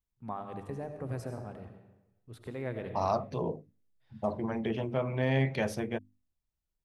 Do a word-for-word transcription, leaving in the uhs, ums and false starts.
मांग रहे थे शायद प्रोफेसर हमारे। उसके लिए क्या करें? हाँ तो डॉक्यूमेंटेशन पे हमने कैसे क्या